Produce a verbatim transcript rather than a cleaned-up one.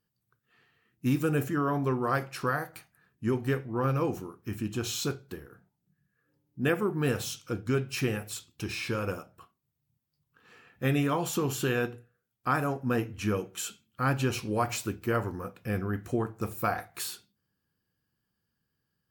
Even if you're on the right track, you'll get run over if you just sit there. Never miss a good chance to shut up. And he also said, I don't make jokes. I just watch the government and report the facts.